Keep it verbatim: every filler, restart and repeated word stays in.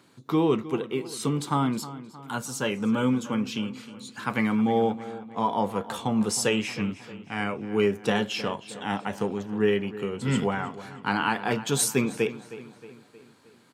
good, but it's sometimes, as I say, the moments when she's having a more of a conversation uh, with Deadshot, uh, I thought was really good mm. as well. And I, I just think that